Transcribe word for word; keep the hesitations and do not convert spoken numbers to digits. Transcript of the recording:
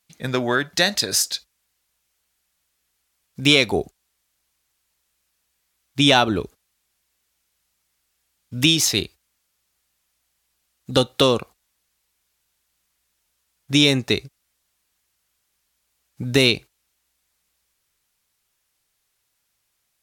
in the word dentist. Diego. Diablo. Dice. Doctor. Diente. De.